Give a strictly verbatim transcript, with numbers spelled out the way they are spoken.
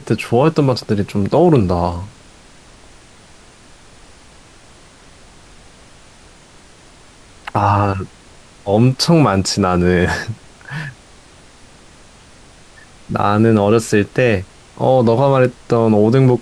그때 좋아했던 만화들이 좀 떠오른다. 아, 엄청 많지, 나는. 나는 어렸을 때, 어, 너가 말했던 오뎅볶음